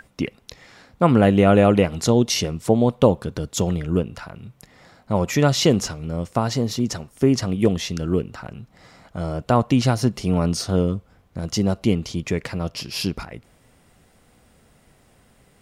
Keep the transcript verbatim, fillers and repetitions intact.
点。那我们来聊聊两周前 Formal Dog 的周年论坛。那我去到现场呢，发现是一场非常用心的论坛。呃，到地下室停完车，那进到电梯就会看到指示牌。